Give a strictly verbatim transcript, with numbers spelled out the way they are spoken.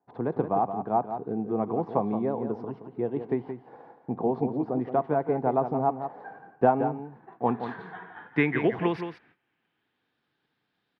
auf Toilette wart und gerade in so einer Großfamilie und es hier richtig einen großen Gruß an die Stadtwerke hinterlassen habt, dann und den geruchlos